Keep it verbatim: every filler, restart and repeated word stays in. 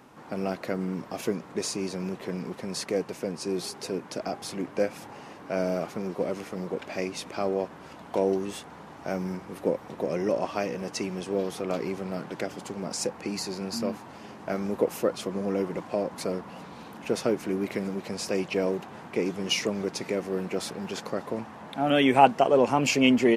And like um, I think this season we can we can scare defences to, to absolute death. Uh, I think we've got everything. We've got pace, power, goals. Um, we've got we've got a lot of height in the team as well. So like even like the gaffer's talking about set pieces and stuff. Um, we've got threats from all over the park. So just hopefully we can we can stay gelled, get even stronger together, and just and just crack on. I know you had that little hamstring injury